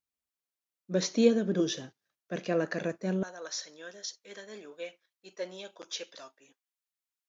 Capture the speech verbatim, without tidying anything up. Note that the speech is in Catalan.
Vestia de brusa, perquè la carretel·la de les senyores era de lloguer i tenia cotxer propi.